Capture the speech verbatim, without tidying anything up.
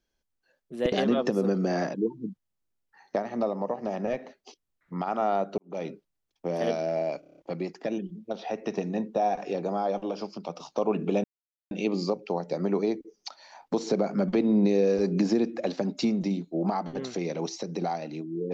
زي ايه يعني بقى انت بالظبط؟ ما ما- الواحد، يعني احنا لما رحنا هناك معانا تور جايد، ف... حلو. فبيتكلم في حته ان انت يا جماعه يلا شوف انتوا هتختاروا البلان ايه بالظبط وهتعملوا ايه. بص بقى ما بين جزيره الفانتين دي ومعبد امم. فيلة والسد العالي